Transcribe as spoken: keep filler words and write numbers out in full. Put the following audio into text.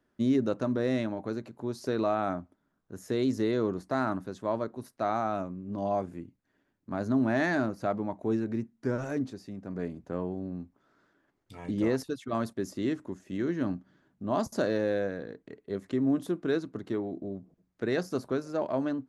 Comida também, uma coisa que custa, sei lá, seis euros, tá? No festival vai custar nove. Mas não é, sabe, uma coisa gritante assim também. Então. Ah, E então. esse festival em específico, o Fusion, nossa, é, eu fiquei muito surpreso, porque o, o preço das coisas au-